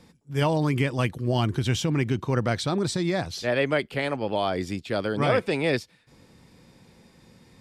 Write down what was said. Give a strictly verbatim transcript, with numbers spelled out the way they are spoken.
they'll only get like one because there's so many good quarterbacks. So I'm going to say yes. Yeah, they might cannibalize each other. And right. the other thing is,